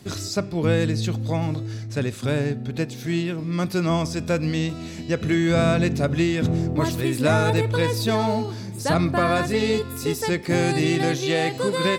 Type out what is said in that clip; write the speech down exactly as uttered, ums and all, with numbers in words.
Ça pourrait les surprendre, ça les ferait peut-être fuir. Maintenant c'est admis, y a plus à l'établir. Moi je frise la dépression, ça me parasite. Si ce que dit le GIEC ou Greta